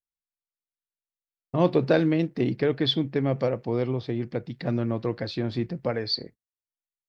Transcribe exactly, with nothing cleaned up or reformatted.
No, totalmente, y creo que es un tema para poderlo seguir platicando en otra ocasión, ¿si te parece?